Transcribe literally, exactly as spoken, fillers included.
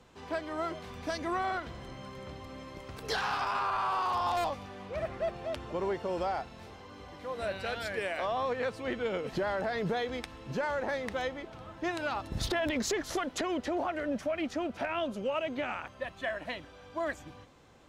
Kangaroo! Kangaroo! Oh! What do we call that? We call that a touchdown. Oh, yes we do. Jarryd Hayne, baby. Jarryd Hayne, baby. Hit it up. Standing six foot two, two hundred twenty-two pounds. What a guy. That's Jarryd Hayne. Where is he?